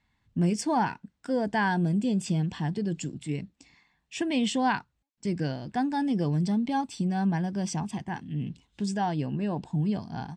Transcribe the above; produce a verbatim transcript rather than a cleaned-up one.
没错啊，各大门店前排队的主角。顺便说啊，这个刚刚那个文章标题呢埋了个小彩蛋，嗯，不知道有没有朋友啊